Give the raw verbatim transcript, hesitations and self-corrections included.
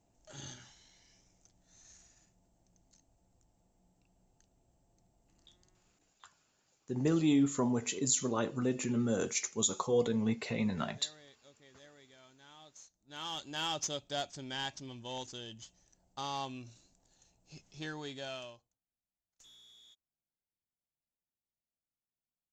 The milieu from which Israelite religion emerged was accordingly Canaanite. Okay, there we go. Now it's now now it's hooked up to maximum voltage. Um, here we go.